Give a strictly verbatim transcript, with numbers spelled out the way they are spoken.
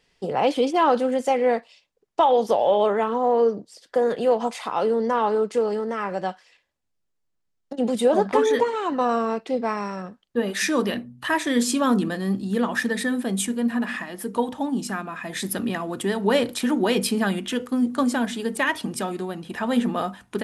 你来学校就是在这儿暴走，然后跟又吵又闹又这个又那个的，你不觉得哦，尴都是尬吗？对吧？对，是有点，他是希望你们以老师的身份去跟他的孩子沟通一下吗？还是怎么样？我觉得我也，其实我也倾向于这更更像是一个家庭教育的问题，他为什么不